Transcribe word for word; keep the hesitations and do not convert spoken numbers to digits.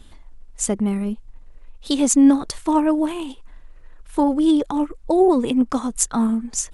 said Mary. "He is not far away, for we are all in God's arms."